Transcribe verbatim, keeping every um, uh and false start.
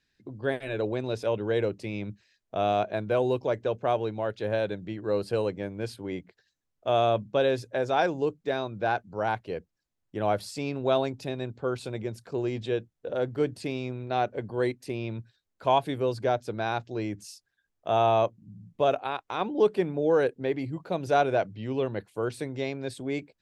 granted, a winless El Dorado team, uh, and they'll look like they'll probably march ahead and beat Rose Hill again this week. Uh, but as as I look down that bracket, you know, I've seen Wellington in person against Collegiate, a good team, not a great team. Coffeyville's got some athletes, uh, but I, I'm looking more at maybe who comes out of that Bueller-McPherson game this week.